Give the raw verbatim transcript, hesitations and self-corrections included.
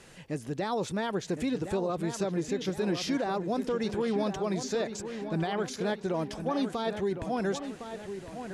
as the Dallas Mavericks defeated the, the Philadelphia seventy-sixers in a shootout, one thirty-three to one twenty-six. The Mavericks connected on twenty-five three-pointers.